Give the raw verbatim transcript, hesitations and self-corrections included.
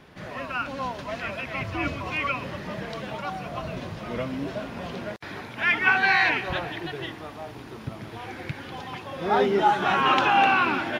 Kurang.